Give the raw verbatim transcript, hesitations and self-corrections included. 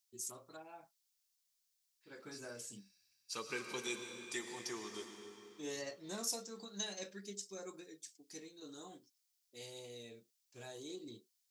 E só pra, pra coisa assim. Só pra ele poder ter o conteúdo. É, não só ter o conteúdo, é porque, tipo, era o, tipo, querendo ou não, é, pra ele,